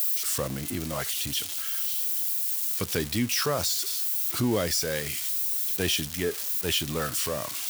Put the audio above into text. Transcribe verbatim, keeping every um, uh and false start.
from me, even though I could teach them. But they do trust who I say they should get, they should learn from.